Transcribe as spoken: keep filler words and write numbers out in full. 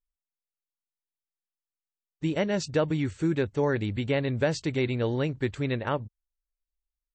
The N S W Food Authority began investigating a link between an outbreak